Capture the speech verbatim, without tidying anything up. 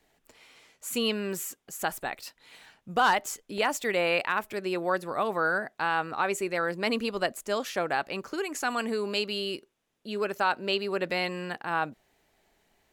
seems suspect. But yesterday, after the awards were over, um, obviously there was many people that still showed up, including someone who maybe you would have thought maybe would have been uh,